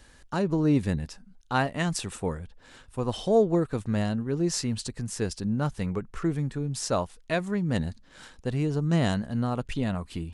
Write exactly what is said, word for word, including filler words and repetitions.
I believe in it. I answer for it, for the whole work of man really seems to consist in nothing but proving to himself every minute that he is a man and not a piano key.